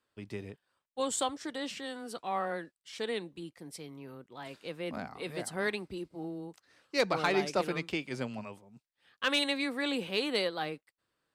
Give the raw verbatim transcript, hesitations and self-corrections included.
we did it. Well, some traditions are shouldn't be continued. Like if it well, if yeah. it's hurting people. Yeah, but hiding like, stuff you know, in a cake isn't one of them. I mean, if you really hate it, like